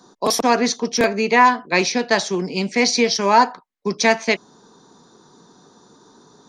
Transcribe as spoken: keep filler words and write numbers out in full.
Oso arriskutsuak dira gaixotasun infekziosoak kutsatzeko.